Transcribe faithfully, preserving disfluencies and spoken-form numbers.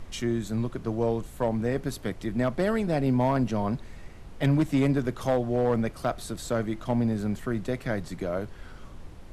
choose and look at the world from their perspective. Now, bearing that in mind, John, and with the end of the Cold War and the collapse of Soviet communism three decades ago,